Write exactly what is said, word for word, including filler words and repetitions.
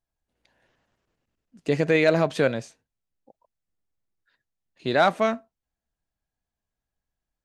¿Quieres que te diga las opciones? Jirafa,